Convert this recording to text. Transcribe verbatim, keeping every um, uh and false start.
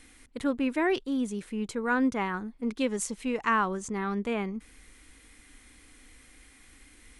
It will be very easy for you to run down and give us a few hours now and then.